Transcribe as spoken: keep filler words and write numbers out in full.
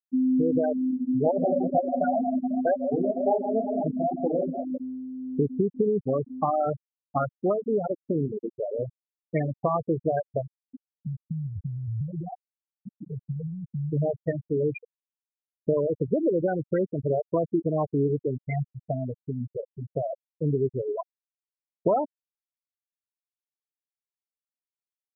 so that one hundred the two chemicals are, are slightly out of tune with each other, and causes that to have cancellation. So it's a good little demonstration for that, plus you can also use it to enhance the sound of chemicals themselves individually. Well,